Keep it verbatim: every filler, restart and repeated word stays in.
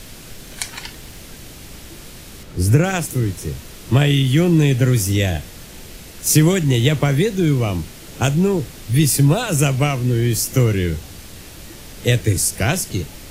Здравствуйте, мои юные друзья! Сегодня я поведаю вам одну весьма забавную историю. Этой сказки